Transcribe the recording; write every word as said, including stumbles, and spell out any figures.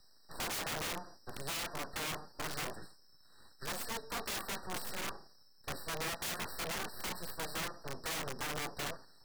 rien encore aujourd'hui. Je suis tout à fait conscient que ce n'est pas forcément satisfaisant en termes de montant